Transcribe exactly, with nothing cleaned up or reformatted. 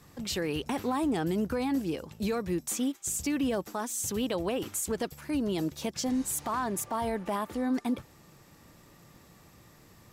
Luxury at Langham in Grandview. Your boutique Studio Plus suite awaits with a premium kitchen, spa-inspired bathroom, and